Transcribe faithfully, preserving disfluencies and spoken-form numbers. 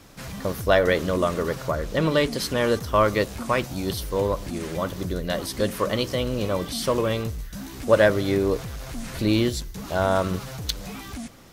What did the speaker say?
Conflagrate no longer required. Immolate to snare the target, quite useful. You want to be doing that. It's good for anything, you know, just soloing, whatever you please. Um,